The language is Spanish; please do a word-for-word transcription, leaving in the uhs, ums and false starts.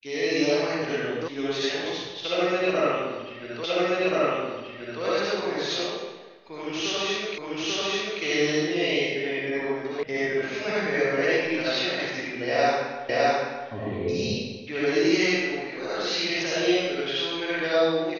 que digamos entre los dos, y lo decíamos solamente para los constituyentes, solamente para los constituyentes. Todo esto comenzó con un socio, con un socio que él me, me, me comentó, eh, Perfumes me envió la invitación a este triple A, A, y yo le dije, como que bueno, sí está bien, pero eso me ha quedado muy